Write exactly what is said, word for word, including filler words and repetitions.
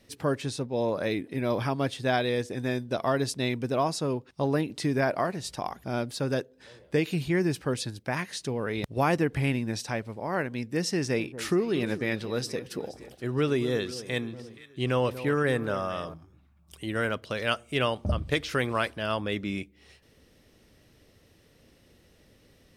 it's purchasable, a you know how much that is, and then the artist name, but then also a link to that artist talk, um, so that they can hear this person's backstory, why they're painting this type of art. I mean, this is a truly an evangelistic tool. It really is, and you know, if you're in uh, you're in a place, you know, I'm picturing right now maybe